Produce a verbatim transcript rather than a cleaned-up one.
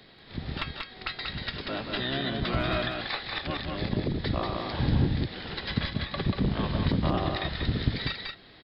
Back in and grab. Uh, uh, uh,